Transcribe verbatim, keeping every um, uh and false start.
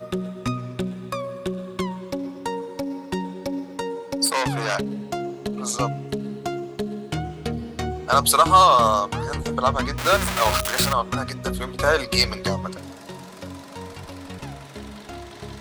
صافي يعني. بالظبط. انا بصراحه من الحاجات اللي بحب العبها جدا او حاجات انا بعملها جدا في اليوم بتاعي الجيمنج عامه.